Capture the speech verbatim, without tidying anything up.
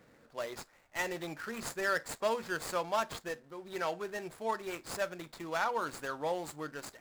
place, and it increased their exposure so much that, you know, within forty-eight, seventy-two hours, their rolls were just